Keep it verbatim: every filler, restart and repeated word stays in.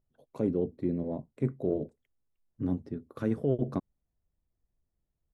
北海道っていうのは結構、なんていうか、開放感